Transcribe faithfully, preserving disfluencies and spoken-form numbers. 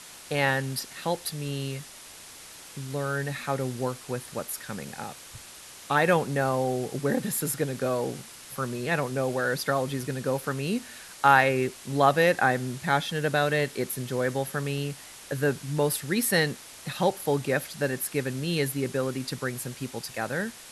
and helped me learn how to work with what's coming up. I don't know where this is going to go for me. I don't know where astrology is going to go for me. I love it. I'm passionate about it. It's enjoyable for me. The most recent helpful gift that it's given me is the ability to bring some people together